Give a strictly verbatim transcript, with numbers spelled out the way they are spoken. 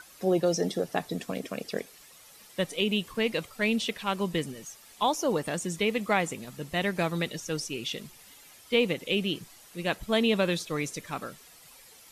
fully goes into effect in twenty twenty-three. That's A D Quigg of Crain's Chicago Business. Also with us is David Greising of the Better Government Association. David, A D, we got plenty of other stories to cover.